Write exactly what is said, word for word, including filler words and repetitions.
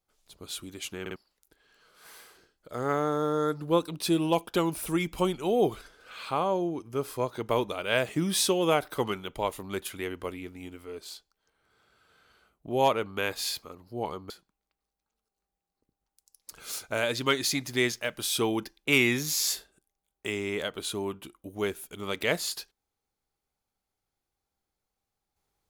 It's my Swedish name. And welcome to Lockdown three point oh. How the fuck about that, eh? Who saw that coming apart from literally everybody in the universe? What a mess, man. What a mess. Uh, as you might have seen, today's episode is a episode with another guest.